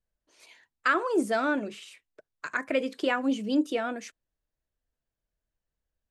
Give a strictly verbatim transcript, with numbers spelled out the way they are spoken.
Há uns anos, a acredito que há uns vinte anos